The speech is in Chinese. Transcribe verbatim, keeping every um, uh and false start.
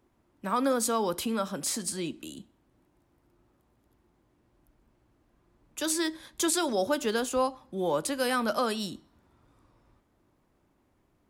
然后那个时候我听了很嗤之以鼻，就是就是我会觉得说我这个样的恶意